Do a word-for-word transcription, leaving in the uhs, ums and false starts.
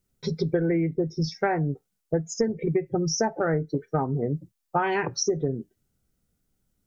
to believe that his friend had simply become separated from him by accident.